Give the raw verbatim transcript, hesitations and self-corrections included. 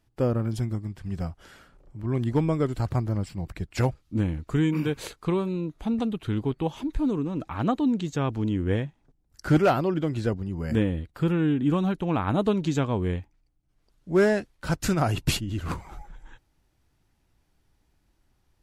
있다라는 생각은 듭니다. 물론 이것만 가지고 다 판단할 수는 없겠죠. 네. 그런데 그런 판단도 들고 또 한편으로는 안 하던 기자분이 왜? 글을 안 올리던 기자분이 왜? 네. 글을 이런 활동을 안 하던 기자가 왜? 왜 같은 아이피로?